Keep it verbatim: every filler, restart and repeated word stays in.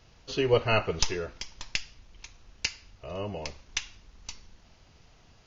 see what happens here. Come on.